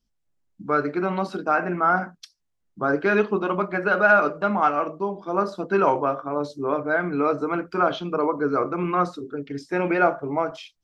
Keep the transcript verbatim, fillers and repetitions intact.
وبعد كده النصر تعادل معاه. بعد كده يدخلوا ضربات جزاء بقى قدام على ارضهم خلاص، فطلعوا بقى خلاص، اللي هو فاهم، اللي هو الزمالك طلع عشان ضربات جزاء قدام النصر، وكان كريستيانو بيلعب في الماتش.